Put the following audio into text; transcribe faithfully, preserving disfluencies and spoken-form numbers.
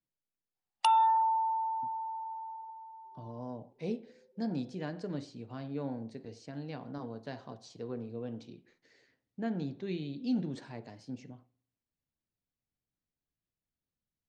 哦，诶，那你既然这么喜欢用这个香料，那我再好奇的问你一个问题，那你对印度菜感兴趣吗？